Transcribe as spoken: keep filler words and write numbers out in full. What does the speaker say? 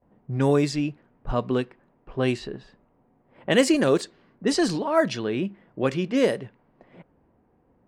noisy public places. And as he notes, this is largely what he did.